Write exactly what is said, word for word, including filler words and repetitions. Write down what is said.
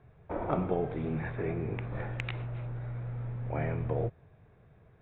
unbolting things. Wham bolt.